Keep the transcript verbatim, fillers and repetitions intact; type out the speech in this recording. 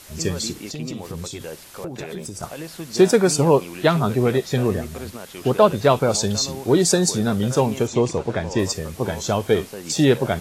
见识经济形势，物价一直涨，所以这个时候央行就会陷入两难，我到底要不要升息？我一升息呢，民众就缩手，不敢借钱，不敢消费，企业不敢